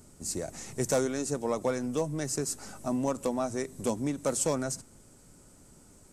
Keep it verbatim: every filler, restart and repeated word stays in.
Esta violencia por la cual en dos meses han muerto más de dos mil personas.